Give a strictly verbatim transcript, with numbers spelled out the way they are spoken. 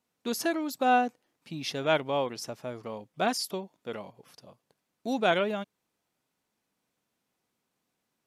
دو سه روز بعد پیشور بار سفر را بست و به راه افتاد. او برای آن